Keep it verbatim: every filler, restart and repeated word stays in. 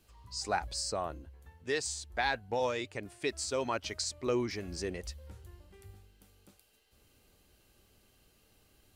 Slap Son. This bad boy can fit so much explosions in it.